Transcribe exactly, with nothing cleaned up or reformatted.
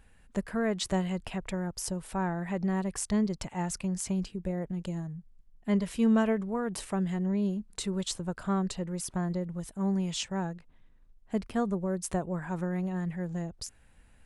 The courage that had kept her up so far had not extended to asking Saint Hubert again, and a few muttered words from Henri, to which the Vicomte had responded with only a shrug, had killed the words that were hovering on her lips.